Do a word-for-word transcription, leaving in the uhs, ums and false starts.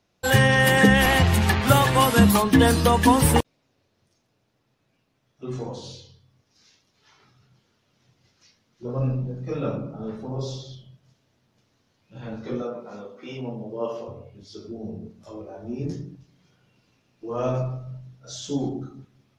Loco de contento con su الفرص. لما نتكلم عن الفرص نحن نتكلم عن القيمة المضافة للزبون أو العميل والسوق